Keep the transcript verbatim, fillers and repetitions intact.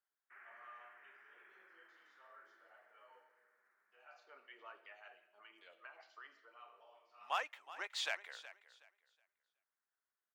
Um, if Fabian's your two starters back, though, that's going to be like adding. I mean, yeah. Max Freed's been out a long time. Mike, Mike Ricksecker. Ricksecker.